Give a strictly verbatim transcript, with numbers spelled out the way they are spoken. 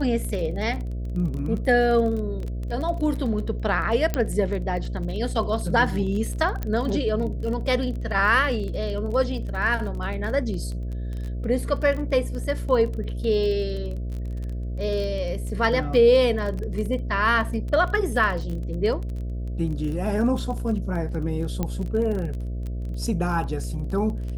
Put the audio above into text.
conhecer, né? Uhum. Então, eu não curto muito praia, pra dizer a verdade também. Eu só gosto uhum. da vista, não de, eu, não, eu não quero entrar, e, é, eu não gosto de entrar no mar, nada disso. Por isso que eu perguntei se você foi, porque é, se vale não. a pena visitar, assim, pela paisagem, entendeu? Entendi. É, eu não sou fã de praia também, eu sou super cidade, assim. Então,